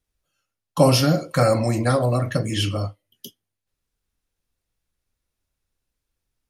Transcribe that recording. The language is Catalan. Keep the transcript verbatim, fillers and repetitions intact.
Cosa que amoïnava l'arquebisbe.